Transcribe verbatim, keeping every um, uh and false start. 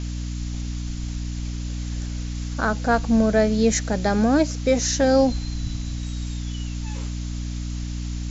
А как муравьишка домой спешил.